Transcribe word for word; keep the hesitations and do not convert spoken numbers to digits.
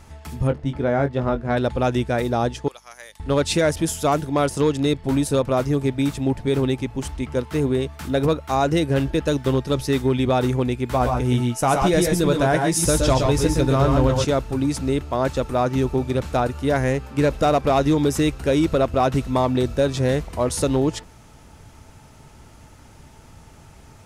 भर्ती कराया, जहां घायल अपराधी का इलाज हो रहा है। नौगछिया एसपी सुशांत कुमार सरोज ने पुलिस और अपराधियों के बीच मुठभेड़ होने की पुष्टि करते हुए लगभग आधे घंटे तक दोनों तरफ से गोलीबारी होने की बात कही। साथ ही एसपी ने बताया कि सर्च ऑपरेशन के दौरान नौगछिया पुलिस ने पाँच अपराधियों को गिरफ्तार किया है। गिरफ्तार अपराधियों में से कई पर आपराधिक मामले दर्ज है और सनोज